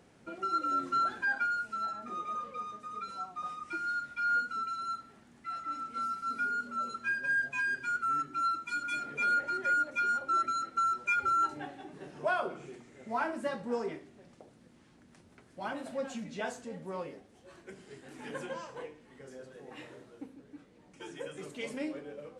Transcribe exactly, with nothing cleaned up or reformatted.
Whoa! Why was that brilliant? Why was what you just did brilliant? Because he has a full. Excuse me?